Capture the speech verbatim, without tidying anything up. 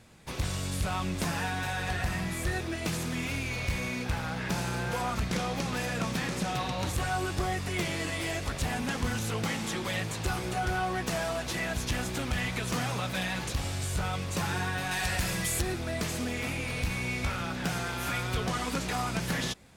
Sometimes it makes me uh, wanna go a little mental. Celebrate the idiot, pretend that we're so into it. Dumb down our intelligence just to make us relevant. Sometimes it makes me uh, think the world has gone official.